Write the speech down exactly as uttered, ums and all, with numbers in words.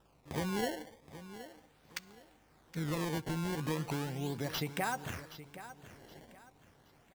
Nous allons retenir donc au verset quatre.